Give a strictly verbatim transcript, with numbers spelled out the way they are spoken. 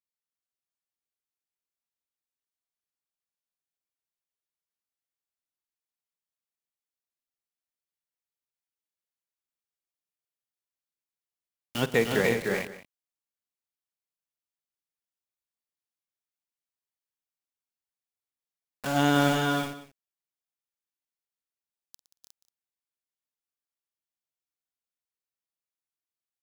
Okay, great, great. Um,